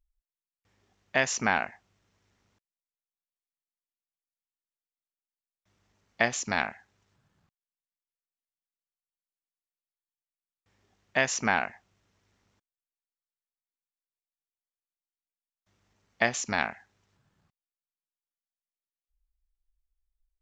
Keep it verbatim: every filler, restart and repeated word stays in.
esmer esmer esmer esmer